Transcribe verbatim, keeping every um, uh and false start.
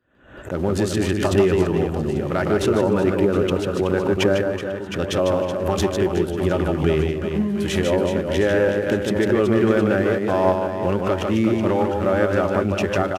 Tak on zjistil, že tady je hodně. Vrátil se do Ameriky a začal se chovat jako Čech, začal vařit pivo, sbírat houby, což je jo, takže ten příběh byl velmi dojemný a ono každý rok hraje v západních Čechách.